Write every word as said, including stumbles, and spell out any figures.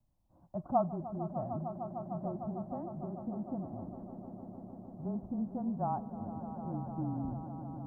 It's called vacation. Vacation, vacation Inc. Vacation dot is the